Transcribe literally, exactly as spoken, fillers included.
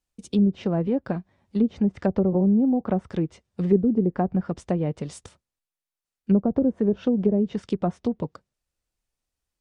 имя человека, личность которого он не мог раскрыть ввиду деликатных обстоятельств, но который совершил героический поступок,